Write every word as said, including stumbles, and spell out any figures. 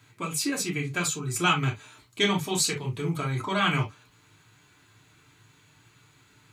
Qualsiasi verità sull'Islam che non fosse contenuta nel Corano